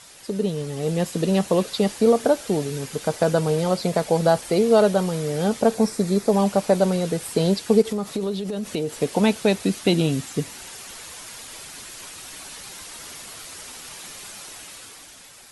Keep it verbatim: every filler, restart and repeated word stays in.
Sobrinha, né? E minha sobrinha falou que tinha fila para tudo, né? Pro café da manhã ela tinha que acordar às seis horas da manhã para conseguir tomar um café da manhã decente, porque tinha uma fila gigantesca. Como é que foi a tua experiência?